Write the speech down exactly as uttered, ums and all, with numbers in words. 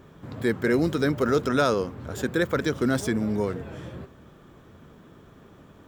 Te pregunto también por el otro lado. Hace tres partidos que no hacen un gol.